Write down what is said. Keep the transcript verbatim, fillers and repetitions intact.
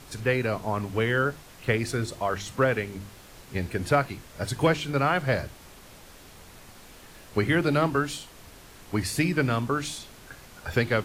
data on where cases are spreading in Kentucky? That's a question that I've had. We hear the numbers. We see the numbers. I think I've